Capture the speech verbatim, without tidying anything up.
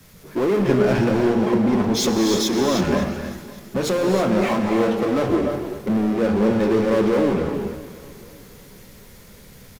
ويلهم أهله ومحبينه الصبر والسلوان. نسأل الله أن يرحمه ويغفر له، إن الله وإنا إليه راجعون.